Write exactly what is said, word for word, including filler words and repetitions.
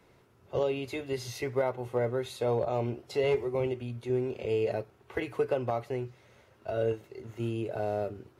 Hello YouTube, this is Super Apple Forever. So um, today we're going to be doing a, a pretty quick unboxing of the um,